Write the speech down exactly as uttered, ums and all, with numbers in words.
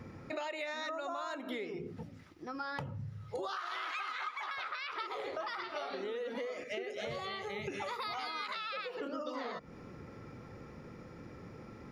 बारी है नोमान की। नोमान